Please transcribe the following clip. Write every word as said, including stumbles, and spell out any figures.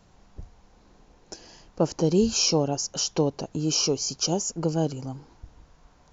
повтори еще раз что то еще сейчас говорила